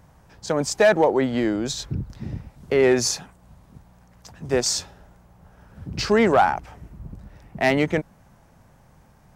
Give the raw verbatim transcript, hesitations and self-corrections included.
So instead what we use is this tree wrap, and you can